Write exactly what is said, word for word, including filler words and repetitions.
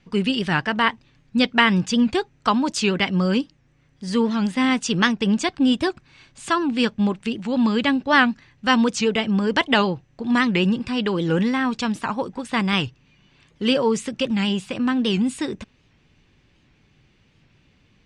Quý vị và các bạn, Nhật Bản chính thức có một triều đại mới. Dù hoàng gia chỉ mang tính chất nghi thức, song việc một vị vua mới đăng quang và một triều đại mới bắt đầu cũng mang đến những thay đổi lớn lao trong xã hội quốc gia này. Liệu sự kiện này sẽ mang đến sự